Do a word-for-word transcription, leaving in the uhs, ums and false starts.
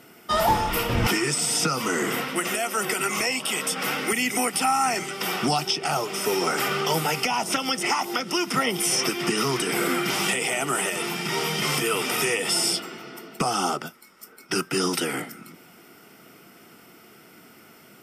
This summer. We're never gonna make it. We need more time. Watch out for... Oh my god, someone's hacked my blueprints. The Builder. Hey, Hammerhead. Build this. Bob, the Builder.